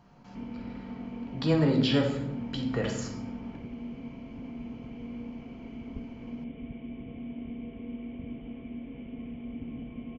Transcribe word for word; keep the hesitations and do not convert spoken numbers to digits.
Генри Джефф Питерс.